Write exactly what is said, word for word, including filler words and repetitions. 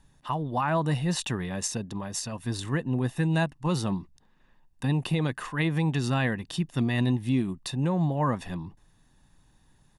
How wild a history, I said to myself, is written within that bosom. Then came a craving desire to keep the man in view, to know more of him.